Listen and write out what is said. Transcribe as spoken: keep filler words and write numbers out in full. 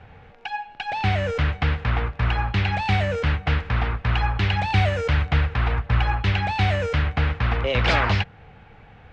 Here it comes.